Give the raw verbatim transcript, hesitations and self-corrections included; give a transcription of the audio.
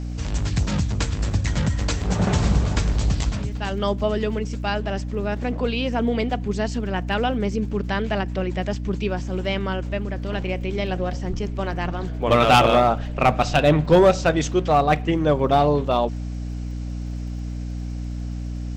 El nou pavelló municipal de l'Espluga de Francolí és el moment de posar sobre la taula el més important de l'actualitat esportiva. Saludem el Pep Morató, l'Adrià Tella i l'Eduard Sánchez. Bona tarda. Bona tarda. Repassarem com s'ha viscut l'acte inaugural del